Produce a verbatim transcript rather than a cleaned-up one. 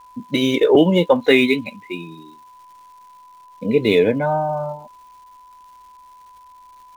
đi uống với công ty chẳng hạn thì những cái điều đó nó